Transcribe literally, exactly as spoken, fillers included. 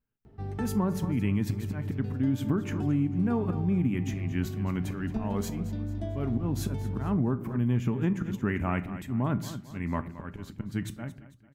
This month's meeting is expected to produce virtually no immediate changes to monetary policy, but will set the groundwork for an initial interest rate hike in two months, many market participants expect.